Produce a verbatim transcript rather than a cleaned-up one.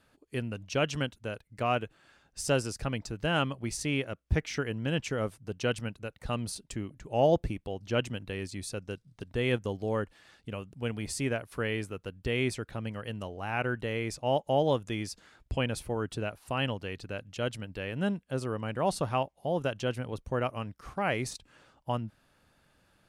In the judgment that God says is coming to them, we see a picture in miniature of the judgment that comes to, to all people. Judgment day, as you said, the, the day of the Lord. You know, when we see that phrase that the days are coming, or in the latter days, all, all of these point us forward to that final day, to that judgment day. And then, as a reminder, also how all of that judgment was poured out on Christ on